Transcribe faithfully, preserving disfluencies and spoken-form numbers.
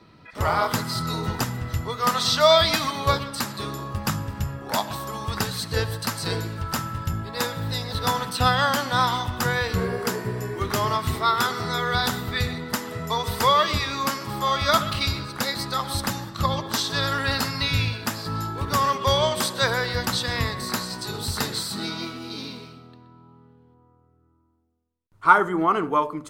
Private school, we're gonna show you what to do. Walk through the steps to take, and everything's gonna turn out great. We're gonna find the right fit, both for you and for your kids, based off school culture and needs. We're gonna bolster your chances to succeed. Hi everyone, and welcome to